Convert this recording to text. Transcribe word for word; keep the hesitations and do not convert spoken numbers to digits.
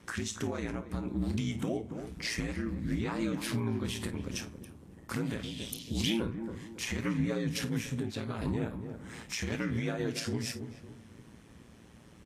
그리스도와 연합한 우리도 죄를 위하여 죽는 것이 되는 거죠. 그런데 우리는 죄를 위하여 죽으시던 자가 아니에요. 죄를 위하여 죽으시고